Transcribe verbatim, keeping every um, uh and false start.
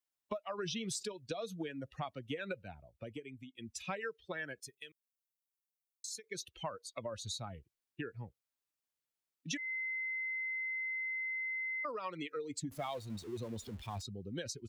But our regime still does win the propaganda battle by getting the entire planet to imitate the sickest parts of our society here at home. Did you around in the early two thousands, it was almost impossible to miss. It was